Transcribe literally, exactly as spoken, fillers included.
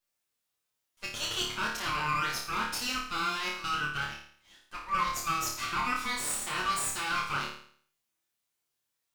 The Geeky Cocktail Hour is brought to you by Motorbike, the world's most powerful saddle-style bike.